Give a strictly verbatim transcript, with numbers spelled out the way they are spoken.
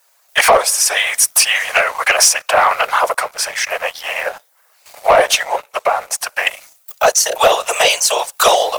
If I was to say to you, you know, we're going to sit down and have a conversation in a year, where do you want the band to be? I'd say, well, the main sort of goal